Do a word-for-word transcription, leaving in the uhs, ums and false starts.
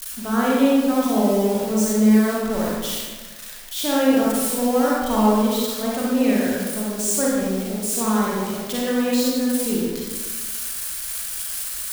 Lining the whole was a narrow porch, showing a floor polished like a mirror from the slipping and sliding of generations of feet.